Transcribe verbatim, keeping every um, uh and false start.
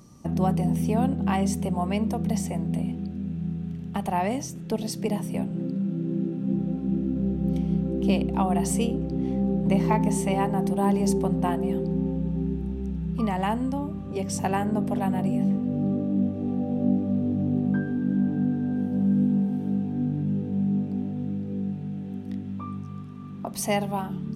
tu atención a este momento presente a través de tu respiración, que ahora sí deja que sea natural y espontánea, inhalando y exhalando por la nariz. Observa